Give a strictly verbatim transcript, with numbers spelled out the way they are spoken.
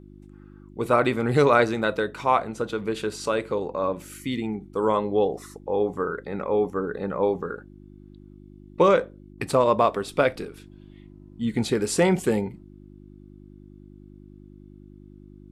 without even realizing that they're caught in such a vicious cycle of feeding the wrong wolf over and over and over. But it's all about perspective. You can say the same thing